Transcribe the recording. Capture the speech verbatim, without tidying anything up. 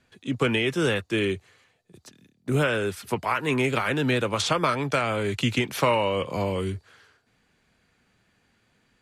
på nettet, at øh, nu havde forbrændingen ikke regnet med, at der var så mange, der øh, gik ind for at... Øh,